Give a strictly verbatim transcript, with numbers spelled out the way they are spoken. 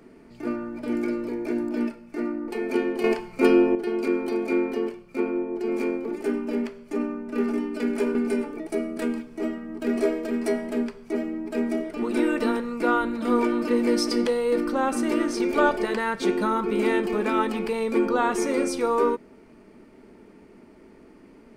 Today of classes, you plop down out your compy and put on your gaming glasses. Yo.